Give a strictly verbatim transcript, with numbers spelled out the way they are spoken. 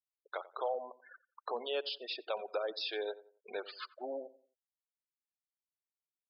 .com. Koniecznie się tam udajcie w Google.